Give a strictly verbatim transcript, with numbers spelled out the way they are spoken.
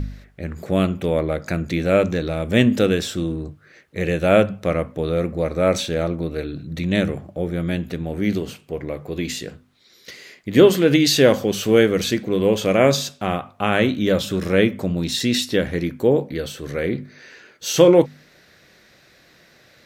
en cuanto a la cantidad de la venta de su heredad para poder guardarse algo del dinero, obviamente movidos por la codicia. Y Dios le dice a Josué, versículo dos, harás a Ai y a su rey como hiciste a Jericó y a su rey, solo